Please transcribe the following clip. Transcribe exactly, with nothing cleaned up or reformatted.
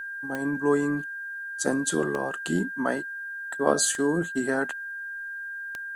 mind-blowing sensual orgy, Mike was sure he had.